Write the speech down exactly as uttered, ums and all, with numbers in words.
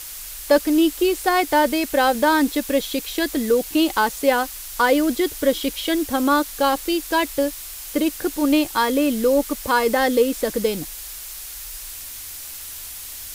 तकनीकी सहायता दे प्रावधान च प्रशिक्षत लोकें आसेआ आयोजत प्रशिक्षण थमां काफी घट्ट त्रिक्खपुने आह्‌ले लोक फायदा लेई सकदे न।